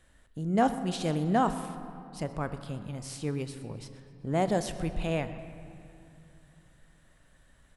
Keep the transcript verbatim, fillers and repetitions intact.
"Enough, Michel, enough," said Barbicane in a serious voice. "Let us prepare."